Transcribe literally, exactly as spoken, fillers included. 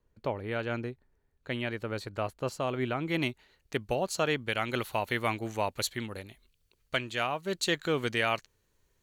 ਧੌਲੇ ਆ ਜਾਂਦੇ। ਕਈਆਂ ਦੇ ਤਾਂ ਵੈਸੇ ਦਸ ਦਸ ਸਾਲ ਵੀ ਲੰਘ ਗਏ ਨੇ ਅਤੇ ਬਹੁਤ ਸਾਰੇ ਬੇਰੰਗ ਲਿਫਾਫੇ ਵਾਂਗੂ ਵਾਪਸ ਵੀ ਮੁੜੇ ਨੇ। ਪੰਜਾਬ ਵਿੱਚ ਇੱਕ ਵਿਦਿਆਰਥੀ